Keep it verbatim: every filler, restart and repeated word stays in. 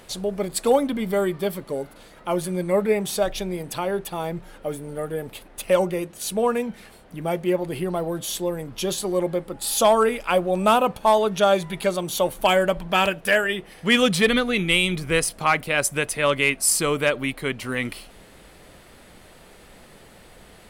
But it's going to be very difficult. I was in the Notre Dame section the entire time. I was in the Notre Dame tailgate this morning. You might be able to hear my words slurring just a little bit, but sorry, I will not apologize because I'm so fired up about it, Terry. We legitimately named this podcast The Tailgate so that we could drink